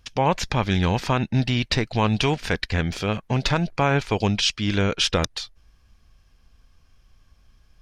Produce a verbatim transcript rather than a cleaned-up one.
Sportpavillon fanden die Taekwondo-Wettkämpfe und Handball-Vorrundenspiele statt.